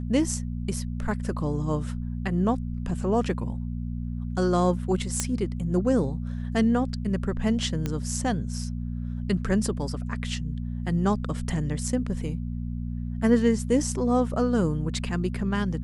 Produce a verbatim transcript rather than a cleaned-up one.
This is practical love and not pathological, a love which is seated in the will and not in the propensions of sense, in principles of action and not of tender sympathy, and it is this love alone which can be commanded